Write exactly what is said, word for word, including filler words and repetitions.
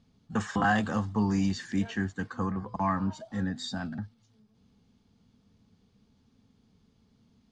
The flag of Belize features the coat of arms in its center.